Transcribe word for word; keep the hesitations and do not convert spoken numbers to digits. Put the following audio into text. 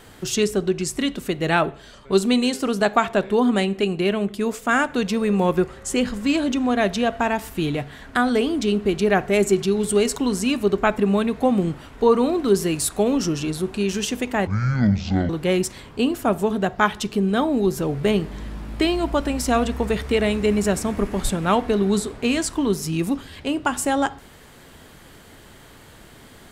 Justiça do Distrito Federal, os ministros da quarta turma entenderam que o fato de o imóvel servir de moradia para a filha, além de impedir a tese de uso exclusivo do patrimônio comum por um dos ex-cônjuges, o que justificaria aluguéis em favor da parte que não usa o bem, tem o potencial de converter a indenização proporcional pelo uso exclusivo em parcela